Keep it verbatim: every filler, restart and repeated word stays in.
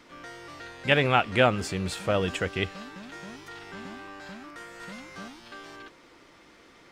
Getting that gun seems fairly tricky.